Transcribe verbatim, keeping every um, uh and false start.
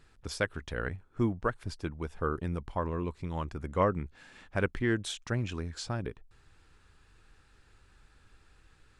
The secretary, who breakfasted with her in the parlor looking on to the garden, had appeared strangely excited.